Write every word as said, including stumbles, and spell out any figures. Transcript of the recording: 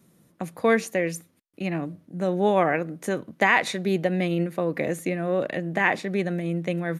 Of course, there's, you know, the war. To that should be the main focus, you know, and that should be the main thing we're